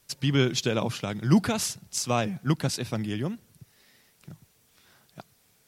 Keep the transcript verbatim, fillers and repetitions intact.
Bibelstelle aufschlagen. Lukas zwei, Lukas Evangelium. Genau. Ja.